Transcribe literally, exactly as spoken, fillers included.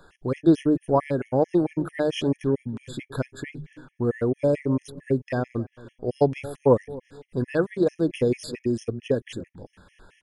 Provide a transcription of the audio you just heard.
Wages required only one crashing through a busy country where a wagon must break down all before it. In every other case, it is objectionable.